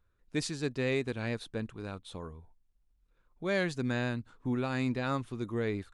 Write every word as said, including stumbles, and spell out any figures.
This is a day that I have spent without sorrow. Where is the man who, lying down for the grave,